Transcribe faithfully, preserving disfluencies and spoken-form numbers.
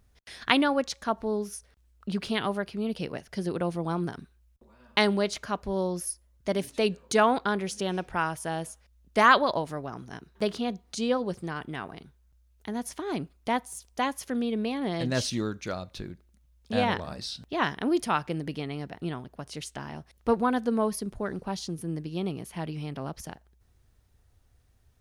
I know which couples you can't over communicate with because it would overwhelm them. Wow. And which couples that if they don't understand the process, that will overwhelm them. They can't deal with not knowing. And that's fine. That's that's for me to manage. And that's your job to analyze. Yeah. yeah. And we talk in the beginning about, you know, like, what's your style? But one of the most important questions in the beginning is, how do you handle upset?